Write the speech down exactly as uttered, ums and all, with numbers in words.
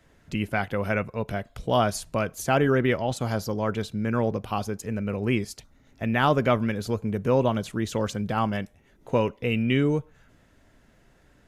de facto head of OPEC plus, but Saudi Arabia also has the largest mineral deposits in the Middle East. And now the government is looking to build on its resource endowment, quote, a new